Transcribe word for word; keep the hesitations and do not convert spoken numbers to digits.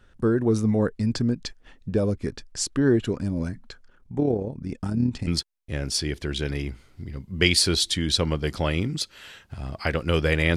Bird was the more intimate, delicate, spiritual intellect. Bull, the untamed. And see if there's any, you know, basis to some of the claims. Uh, I don't know that answer.